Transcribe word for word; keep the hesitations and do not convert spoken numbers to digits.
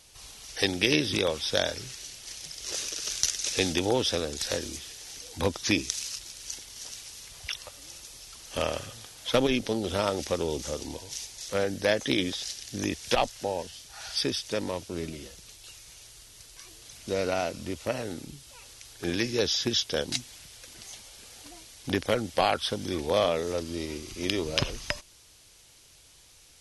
engage yourself in devotion and service, bhakti. Savai pangsang paro dharma. And that is the topmost system of religion. There are different religious systems, different parts of the world, of the universe.